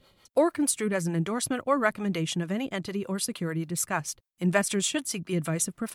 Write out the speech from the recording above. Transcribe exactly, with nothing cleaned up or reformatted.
or construed as an endorsement or recommendation of any entity or security discussed. Investors should seek the advice of professionals.